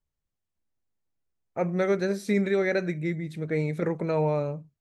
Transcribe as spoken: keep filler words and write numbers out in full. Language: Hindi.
अब मेरे को जैसे सीनरी वगैरह दिख गई बीच में कहीं, फिर रुकना हुआ।